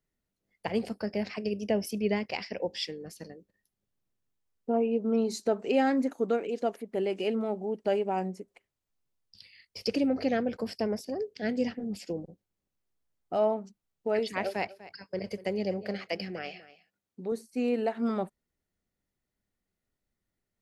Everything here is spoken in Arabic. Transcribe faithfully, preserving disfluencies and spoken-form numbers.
تعالي نفكر كده في حاجة جديدة وسيبي ده كآخر اوبشن مثلا. طيب ماشي. طب ايه عندك خضار ايه؟ طب في التلاجة ايه الموجود طيب عندك؟ تفتكري ممكن اعمل كفتة مثلا؟ عندي لحمة مفرومة. اه مش كويس اوي. عارفة ايه المكونات التانية اللي ممكن احتاجها معاها. بصي اللحمة